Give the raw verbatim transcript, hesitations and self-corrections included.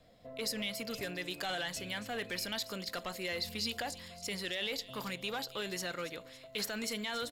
Es una institución dedicada a la enseñanza de personas con discapacidades físicas, sensoriales, cognitivas o del desarrollo. Están diseñados